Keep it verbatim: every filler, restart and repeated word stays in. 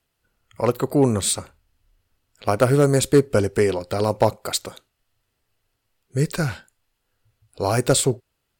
Oletko kunnossa? Laita hyvä mies pippeli piiloon, täällä on pakkasta. Mitä? Laita su...